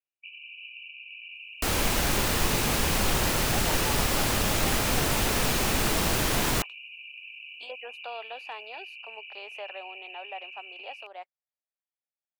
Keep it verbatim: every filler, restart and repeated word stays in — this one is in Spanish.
Y ellos todos los años como que se reúnen a hablar en familia sobre